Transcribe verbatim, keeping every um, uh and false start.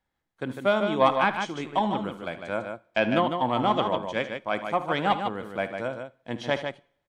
Confirm you are actually on the reflector and not on another object by covering up the reflector and check